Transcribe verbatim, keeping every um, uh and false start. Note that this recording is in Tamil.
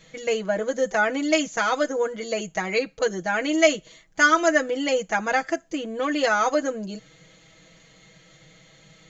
இல்லை வருவது தானில்லை சாவது ஒன்றில்லை தழைப்பது தானில்லை தாமதமில்லை தமரகத்து இன்னொளி ஆவதும்